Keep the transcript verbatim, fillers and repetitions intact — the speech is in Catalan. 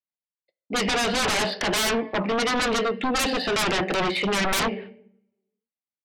Des d'aleshores, cada any, el primer diumenge d'octubre se celebra, tradicionalment,